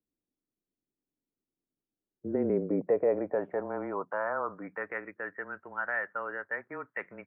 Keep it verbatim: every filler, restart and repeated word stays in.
नहीं, नहीं, BTech agriculture में भी होता है और बीटेक एग्रीकल्चर में तुम्हारा ऐसा हो जाता है कि वो टेक्निकल